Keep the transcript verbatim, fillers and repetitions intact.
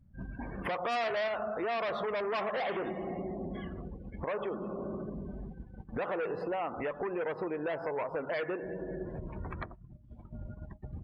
فقال يا رسول الله اعدل. رجل دخل الإسلام يقول لرسول الله صلى الله عليه وسلم اعدل.